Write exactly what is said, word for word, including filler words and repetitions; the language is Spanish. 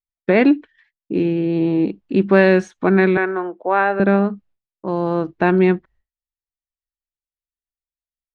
papel y, y puedes ponerlo en un cuadro o también